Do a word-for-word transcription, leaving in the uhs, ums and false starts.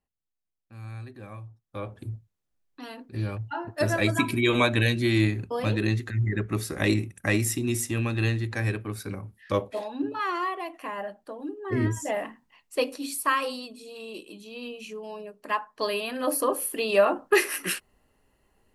Ah, legal. Top. É. Legal. Ó, eu já Aí vou se dar. cria uma grande, uma Oi? grande carreira profissional. Aí, aí se inicia uma grande carreira profissional. Top. Tomara, cara, É isso. tomara. Você quis sair de, de junho para pleno, eu sofri, ó.